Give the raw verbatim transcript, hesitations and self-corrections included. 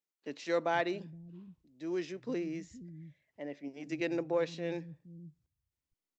It's your body. Do as you please. And if you need to get an abortion,